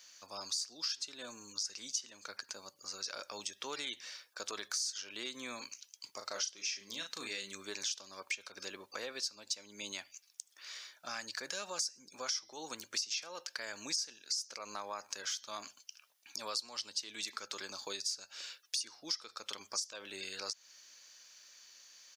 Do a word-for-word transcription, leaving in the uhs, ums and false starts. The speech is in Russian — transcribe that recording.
вам, слушателям, зрителям, как это вот называть, аудитории, которой, к сожалению, пока что еще нету. Я не уверен, что она вообще когда-либо появится, но тем не менее. А никогда вас, вашу голову не посещала такая мысль странноватая, что, возможно, те люди, которые находятся в психушках, которым поставили раз...